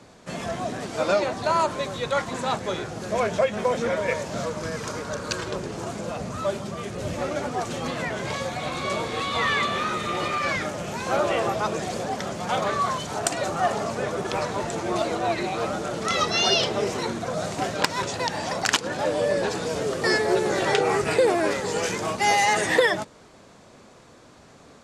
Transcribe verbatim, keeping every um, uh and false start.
Hello. Laugh, Mickey, you dirty soft boy. Oh, I'm trying to go to it.